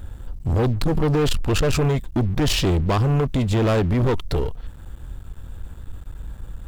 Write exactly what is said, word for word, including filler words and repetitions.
মধ্যপ্রদেশ প্রশাসনিক উদ্দেশ্যে বাহান্নটি জেলায় বিভক্ত।